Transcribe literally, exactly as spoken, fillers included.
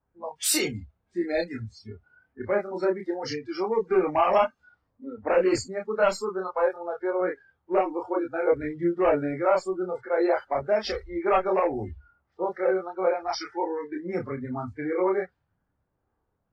Всеми, всеми одиннадцатью. И поэтому забить им очень тяжело, дыр мало, пролезть некуда особенно, поэтому на первый план выходит, наверное, индивидуальная игра, особенно в краях, подача и игра головой. Что, откровенно говоря, наши форварды не продемонстрировали.